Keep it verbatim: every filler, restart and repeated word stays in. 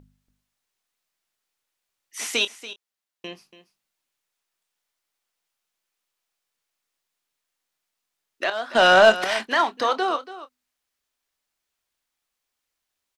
Sim, sim. Aham. Não, todo